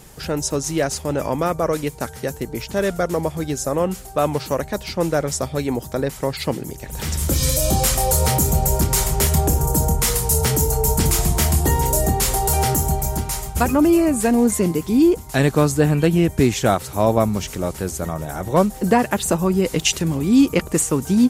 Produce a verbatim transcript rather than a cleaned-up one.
روشنسازی اذهان عامه برای تقویت بیشتر برنامه‌های زنان و مشارکتشان در رسانه‌های مختلف را شامل می‌گردد. برنامه زن و زندگی انعکاس دهنده پیشرفت‌ها و مشکلات زنان افغان در عرصه‌های اجتماعی، اقتصادی،